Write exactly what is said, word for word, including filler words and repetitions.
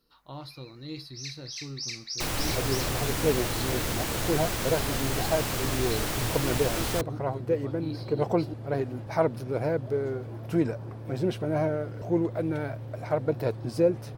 Aastal on Eesti sise sulgunud دائما كما قلت راهي الحرب ضد الإرهاب طويلة ما يلزمش معناها نقولوا أن الحرب انتهت مازالت